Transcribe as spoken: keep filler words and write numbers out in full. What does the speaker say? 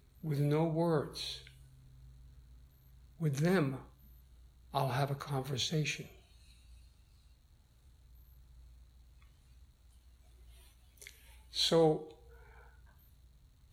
with no words. With them, I'll have a conversation. So